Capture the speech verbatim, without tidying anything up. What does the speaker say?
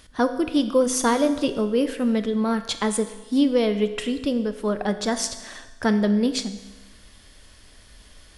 How could he go silently away from Middlemarch as if he were retreating before a just condemnation?